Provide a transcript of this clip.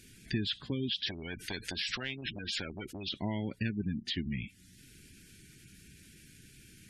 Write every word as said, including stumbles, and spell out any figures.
this close to it that the strangeness of it was all evident to me.